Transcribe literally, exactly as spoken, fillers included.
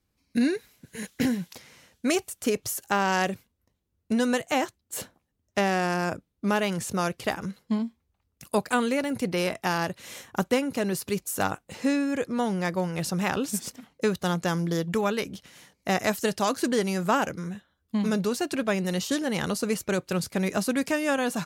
Mm. Mitt tips är nummer ett, eh, marängsmörkräm. Mm. Och anledningen till det är att den kan du spritsa hur många gånger som helst utan att den blir dålig. Eh, efter ett tag så blir den ju varm. Mm. Men då sätter du bara in den i kylen igen och så vispar du upp den och så kan du, alltså du kan göra det så